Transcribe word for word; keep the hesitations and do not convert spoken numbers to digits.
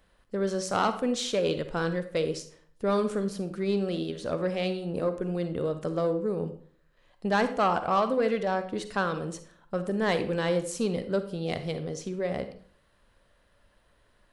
There was a softened shade upon her face, thrown from some green leaves overhanging the open window of the low room, and I thought all the way to Doctors' Commons of the night when I had seen it looking at him as he read.